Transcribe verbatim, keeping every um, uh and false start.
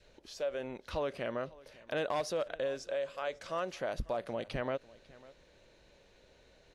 seven color camera, and it also is a high contrast black and white camera.